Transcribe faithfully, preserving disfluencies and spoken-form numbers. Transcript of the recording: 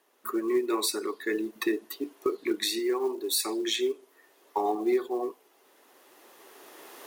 Connu dans sa localité type, le xian de Shangji, a environ